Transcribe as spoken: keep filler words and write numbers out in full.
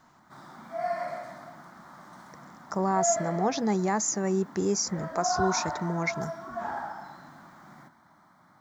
классно можно я свои песню послушать можно